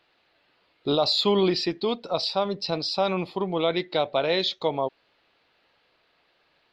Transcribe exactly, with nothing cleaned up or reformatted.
La sol·licitud es fa mitjançant un formulari que apareix com a web.